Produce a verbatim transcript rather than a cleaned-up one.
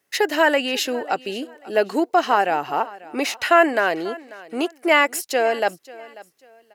औषधालयेषु अपि लघूपहाराः, मिष्टान्नानि, निक् न्याक्स् च लभ्यन्ते।